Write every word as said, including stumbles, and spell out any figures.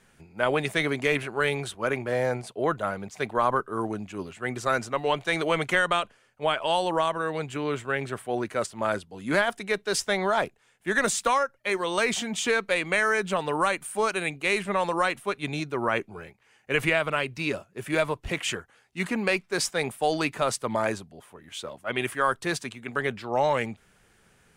Now, when you think of engagement rings, wedding bands, or diamonds, think Robert Irwin Jewelers. Ring design is the number one thing that women care about, and why all the Robert Irwin Jewelers rings are fully customizable. You have to get this thing right. If you're going to start a relationship, a marriage on the right foot, an engagement on the right foot, you need the right ring. And if you have an idea, if you have a picture, you can make this thing fully customizable for yourself. I mean, if you're artistic, you can bring a drawing